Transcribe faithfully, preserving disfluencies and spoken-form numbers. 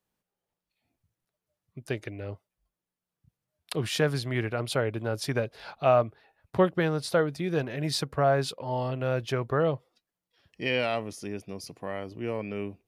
I'm thinking no. Oh, Chev is muted. I'm sorry, I did not see that. Um, Porkman, let's start with you then. Any surprise on uh, Joe Burrow? Yeah, obviously it's no surprise. We all knew